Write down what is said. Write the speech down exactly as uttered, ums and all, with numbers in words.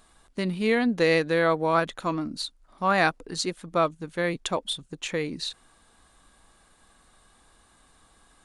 Then here and there there are wide commons, high up as if above the very tops of the trees.